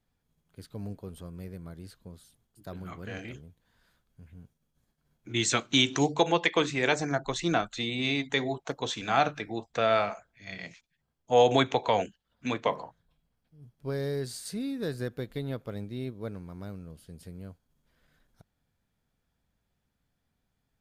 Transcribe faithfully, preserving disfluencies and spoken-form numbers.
que es como un consomé de mariscos. Está muy bueno Ok. también. Ujú. Listo. ¿Y tú cómo te consideras en la cocina? ¿Sí te gusta cocinar? ¿Te gusta eh, o muy poco aún? Muy poco. Pues sí, desde pequeño aprendí, bueno, mamá nos enseñó